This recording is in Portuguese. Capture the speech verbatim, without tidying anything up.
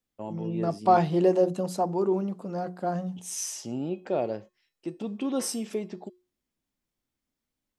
É uma Na bolinhazinha. parrilha deve ter um sabor único, né, a carne. Sim, cara. Que tudo tudo assim feito com